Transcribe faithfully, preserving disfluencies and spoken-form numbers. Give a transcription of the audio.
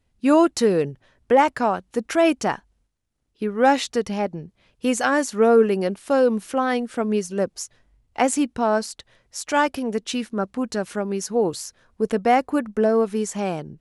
Your turn, Blackheart the traitor!" He rushed at Hadden, his eyes rolling and foam flying from his lips, as he passed, striking the chief Maputa from his horse with a backward blow of his hand.